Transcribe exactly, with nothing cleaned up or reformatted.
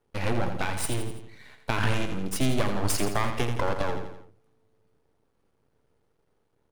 喺黃大仙，但係唔知有冇小巴經嗰度。